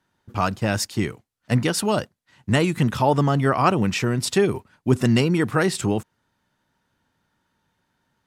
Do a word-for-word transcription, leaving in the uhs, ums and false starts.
Podcast queue. And guess what? Now you can call them on your auto insurance too with the Name Your Price tool.